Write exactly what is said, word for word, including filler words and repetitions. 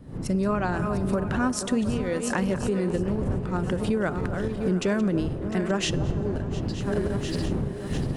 Senora, for the past two years I have been in the northern part of Europe, in Germany and Russia.